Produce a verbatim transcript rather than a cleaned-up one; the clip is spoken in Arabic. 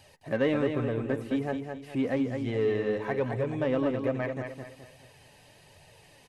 احنا دايما كنا بنبات فيها في اي حاجه مهمه، يلا نتجمع احنا